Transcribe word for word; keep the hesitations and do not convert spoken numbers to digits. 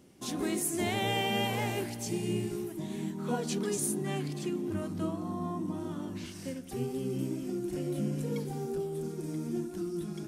Хоч би не хотів, хоч би не хотів про дома ж терпіти.